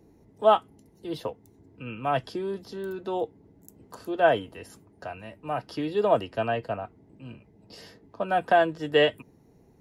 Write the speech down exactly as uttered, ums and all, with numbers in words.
は、よいしょ。うん、まあきゅうじゅうどくらいですかね。まあきゅうじゅうどまでいかないかな。うん。こんな感じで、